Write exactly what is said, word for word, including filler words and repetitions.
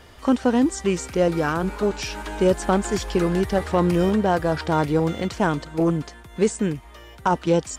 Konferenz liest der Jan Kutsch, der zwanzig Kilometer vom Nürnberger Stadion entfernt wohnt, wissen: Ab jetzt